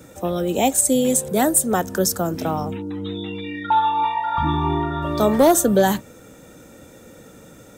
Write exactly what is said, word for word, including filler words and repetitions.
following axis, dan smart cruise control. Tombol sebelah